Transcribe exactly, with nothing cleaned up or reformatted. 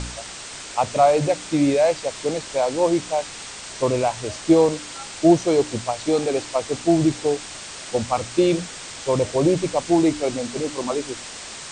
a través de actividades y acciones pedagógicas sobre la gestión, uso y ocupación del espacio público, compartir sobre política pública del entorno informal y social.